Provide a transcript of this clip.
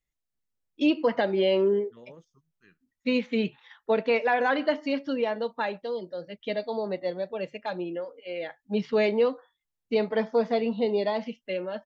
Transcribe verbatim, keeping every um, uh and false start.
Y pues también, No, súper. sí, sí, porque la verdad ahorita estoy estudiando Python, entonces quiero como meterme por ese camino. Eh, mi sueño siempre fue ser ingeniera de sistemas